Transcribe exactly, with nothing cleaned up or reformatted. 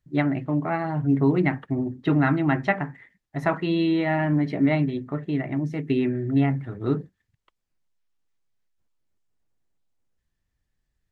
Em lại không có hứng thú với nhạc chung lắm, nhưng mà chắc là sau khi à, nói chuyện với anh thì có khi là em cũng sẽ tìm nghe thử.